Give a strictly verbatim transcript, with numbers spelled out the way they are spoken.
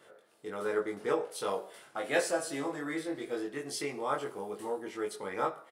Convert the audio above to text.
you know, that are being built. So I guess that's the only reason, because it didn't seem logical with mortgage rates going up